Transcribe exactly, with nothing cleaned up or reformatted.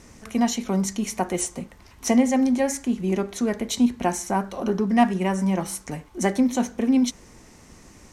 našich loňských statistik. Ceny zemědělských výrobců jatečných prasat od dubna výrazně rostly, zatímco v prvním